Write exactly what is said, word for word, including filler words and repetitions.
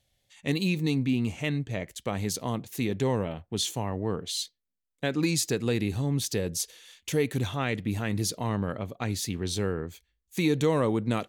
An evening being henpecked by his Aunt Theodora was far worse. At least at Lady Homestead's, Trey could hide behind his armor of icy reserve. Theodora would not